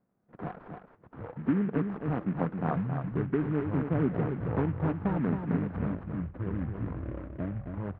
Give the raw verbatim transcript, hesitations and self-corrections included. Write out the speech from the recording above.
Beam Experten-Podcast für Business Intelligence und Performance Management.